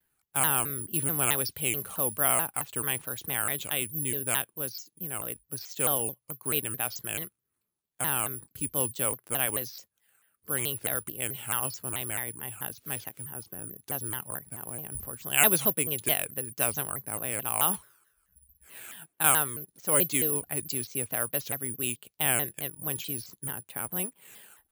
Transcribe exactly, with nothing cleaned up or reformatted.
Um, even when I was paying Cobra after my first marriage, I knew that was, you know, it was still a great investment. Um, people joked that I was bringing therapy in-house when I married my hus- my second husband. It does not work that way, unfortunately. I was hoping it did, but it doesn't work that way at all. Um, so I do, I do see a therapist every week, and, and when she's not traveling.